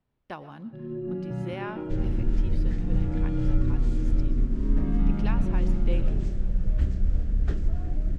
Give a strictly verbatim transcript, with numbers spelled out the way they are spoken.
dauern und die sehr effektiv sind für dein kraniosakrales System. Die Class heißt Daily.